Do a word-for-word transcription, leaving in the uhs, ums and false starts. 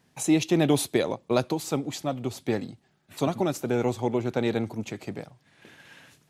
asi ještě nedospěl. Letos jsem už snad dospělý. Co nakonec tedy rozhodlo, že ten jeden krůček chyběl?